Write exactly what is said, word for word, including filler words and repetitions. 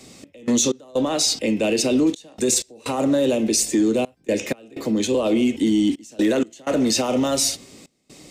en un soldado más, en dar esa lucha, despojarme de la investidura de alcalde como hizo David y, y salir a luchar. Mis armas